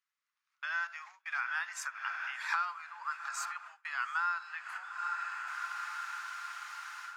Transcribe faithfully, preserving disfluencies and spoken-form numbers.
بادروا بالأعمال سبعا، حاولوا أن تسبقوا بأعمالكم